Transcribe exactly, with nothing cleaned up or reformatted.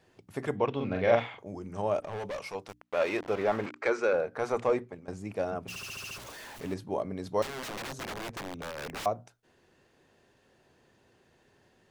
فكرة برضه النجاح وإن هو هو بقى شاطر بقى يقدر يعمل كذا كذا تايب من المزيكا. أنا بش الأسبوع من أسبوعين مثلا نزل أغنية ال- الوعد